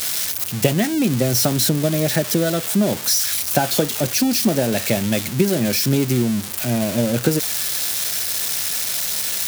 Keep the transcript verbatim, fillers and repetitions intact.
De nem minden Samsungon érhető el a Knox. Tehát, hogy a csúcsmodelleken, meg bizonyos médium között